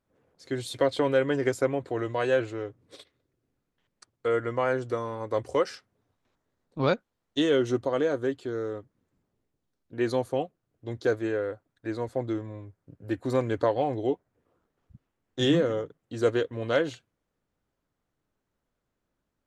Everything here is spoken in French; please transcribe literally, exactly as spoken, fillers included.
Parce que je suis parti en Allemagne récemment pour le mariage, euh, euh, le mariage d'un d'un proche. Ouais, Et euh, je parlais avec euh, les enfants, donc il y avait euh, les enfants de mon, des cousins de mes parents en gros, et mhm. euh, ils avaient mon âge,